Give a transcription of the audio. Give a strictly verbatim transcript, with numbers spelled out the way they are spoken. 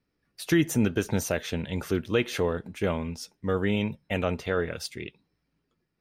Streets in the business section include Lakeshore, Jones, Marine and Ontario Street.